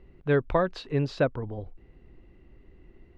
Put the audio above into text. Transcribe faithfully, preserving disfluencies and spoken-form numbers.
Their parts inseparable.